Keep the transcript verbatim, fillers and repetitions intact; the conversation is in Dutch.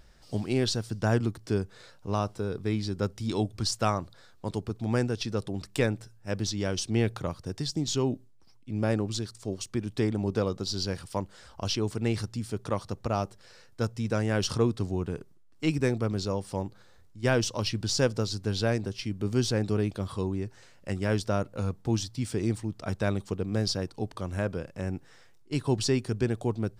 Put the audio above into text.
Om eerst even duidelijk te laten wezen dat die ook bestaan. Want op het moment dat je dat ontkent, hebben ze juist meer kracht. Het is niet zo, in mijn opzicht, volgens spirituele modellen, dat ze zeggen van, als je over negatieve krachten praat, dat die dan juist groter worden. Ik denk bij mezelf van, juist als je beseft dat ze er zijn, dat je je bewustzijn doorheen kan gooien en juist daar uh, positieve invloed uiteindelijk voor de mensheid op kan hebben. En ik hoop zeker binnenkort met